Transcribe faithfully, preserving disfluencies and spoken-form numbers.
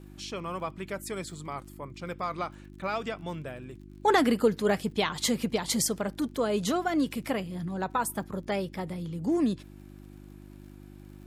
C'è una nuova applicazione su smartphone, ce ne parla Claudia Mondelli. Un'agricoltura che piace, che piace soprattutto ai giovani che creano la pasta proteica dai legumi,